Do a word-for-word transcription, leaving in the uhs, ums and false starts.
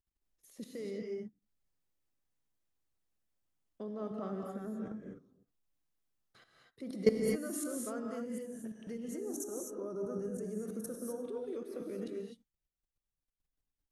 Şeyi ondan tahmin etmem. Peki denizi nasıl? Ben deniz denizi nasıl? Bu arada denize girme fırsatın oldu mu yoksa böyle